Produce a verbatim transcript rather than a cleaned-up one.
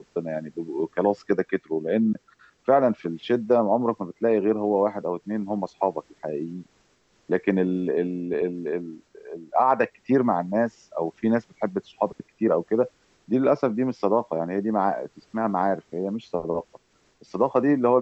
ربنا يعني بيبقوا خلاص كده كتروا، لان فعلا في الشده عمرك ما بتلاقي غير هو واحد او اتنين هم اصحابك الحقيقيين. لكن ال ال ال ال القعده كتير مع الناس، او في ناس بتحب صحابك كتير او كده، دي للاسف دي مش صداقه، يعني هي دي مع... اسمها معارف، هي مش صداقه. الصداقه دي اللي هو